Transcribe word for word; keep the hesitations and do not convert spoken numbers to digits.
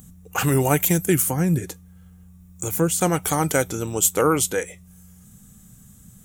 I mean, why can't they find it? The first time I contacted them was Thursday.